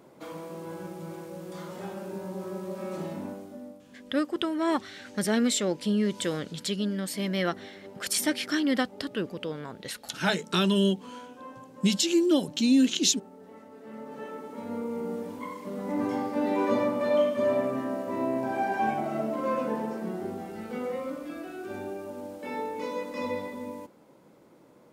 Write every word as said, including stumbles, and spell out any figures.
ということは、財務省、金融庁、日銀の声明は口先介入だったということなんですか。はい、あの日銀の金融引き締め